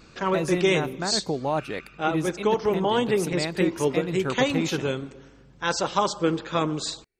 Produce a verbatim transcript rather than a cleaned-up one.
how it As begins, in mathematical logic, uh, with God reminding his people that he came to them as a husband comes